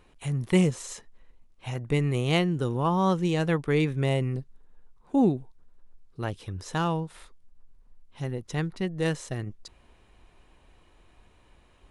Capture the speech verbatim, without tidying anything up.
And this had been the end of all the other brave men who, like himself, had attempted the ascent.